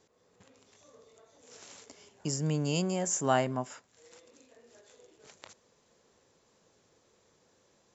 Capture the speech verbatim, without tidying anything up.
изменение слаймов